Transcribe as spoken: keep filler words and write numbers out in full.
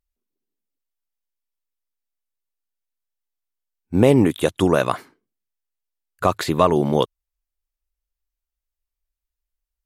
Mennyt ja tuleva. Kaksi valuu muotoa.